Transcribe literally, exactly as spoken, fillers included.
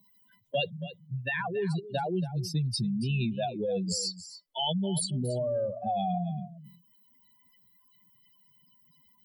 But but that was that was the thing to me that was almost more uh,